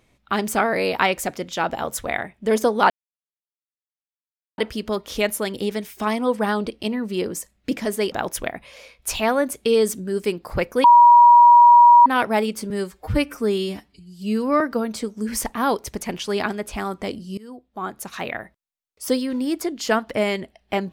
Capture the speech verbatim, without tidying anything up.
I'm sorry, I accepted a job elsewhere. There's a lot of people canceling even final round interviews because they elsewhere. Talent is moving quickly. Not ready to move quickly, you're going to lose out potentially on the talent that you want to hire. So you need to jump in and